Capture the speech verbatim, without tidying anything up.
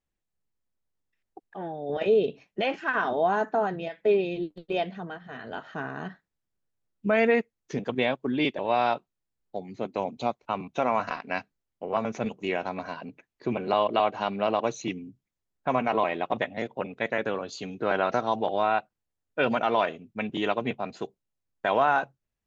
โอ้ยได้ข่าวว่าตอนเนี้ยไปเรียนทำอาหารเหรอคะไม่ได้ถึงกับเรียนคุณลี่แต่ว่าผมส่วนตัวผมชอบทำชอบทำอาหารนะผมว่ามันสนุกดีเราทำอาหารคือเหมือนเราเราทำแล้วเราก็ชิมถ้ามันอร่อยเราก็แบ่งให้คนใกล้ๆตัวเราชิมด้วยแล้วถ้าเขาบอกว่าเออมันอร่อยมันดีเราก็มีความสุขแต่ว่า